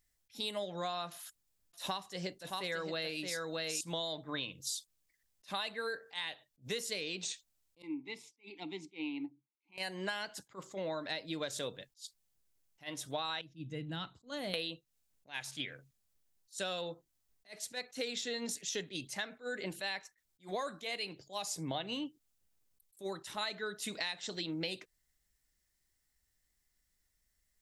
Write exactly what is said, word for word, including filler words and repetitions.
penal rough, tough to hit the tough fairway, hit the fairway, small greens. Tiger at this age, in this state of his game, cannot perform at U S Opens. Hence why he did not play last year. So expectations should be tempered. In fact, you are getting plus money for Tiger to actually make